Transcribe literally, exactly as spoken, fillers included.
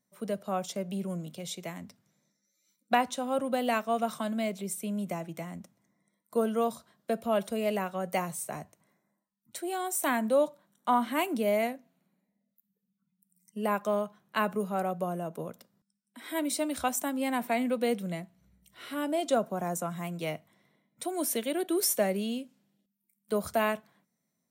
پود پارچه بیرون می‌کشیدند. بچه‌ها رو به لقا و خانم ادریسی می‌دویدند. گلرخ به پالتوی لقا دست زد. توی آن صندوق آهنگه؟ لقا ابروها را بالا برد. همیشه می‌خواستم یه نفر این رو بدونه. همه جا پر از آهنگه. تو موسیقی رو دوست داری؟ دختر